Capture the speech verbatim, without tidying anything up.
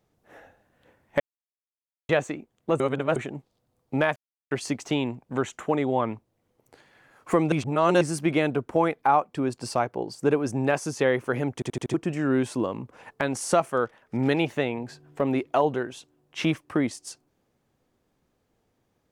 Hey, Jesse, let's go over to devotion. Matthew sixteen, verse twenty-one. From these non Jesus began to point out to his disciples that it was necessary for him to go to Jerusalem and suffer many things from the elders, chief priests,